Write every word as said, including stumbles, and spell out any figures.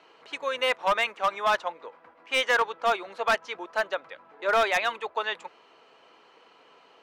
피고인의 범행 경위와 정도, 피해자로부터 용서받지 못한 점 등 여러 양형 조건을 종...